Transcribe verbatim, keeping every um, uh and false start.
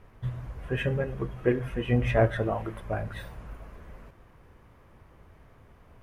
Fishermen would build fishing shacks along its banks.